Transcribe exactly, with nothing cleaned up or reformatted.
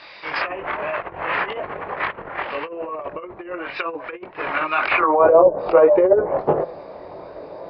A little uh, boat there that sells bait and I'm not sure what else right there.